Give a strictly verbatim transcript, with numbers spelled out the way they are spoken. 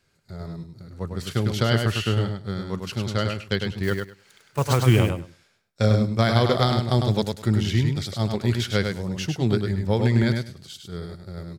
Um, er worden verschillende cijfers, uh, uh, worden verschillende cijfers gepresenteerd. Wat houdt u aan? Um, wij houden aan een aantal wat we kunnen zien. Dat is het aantal ingeschreven woningzoekenden in Woningnet. Dat is de, uh,